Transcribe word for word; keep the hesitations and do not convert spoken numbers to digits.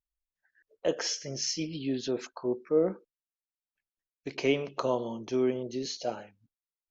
Extensive use of copper became common during this time.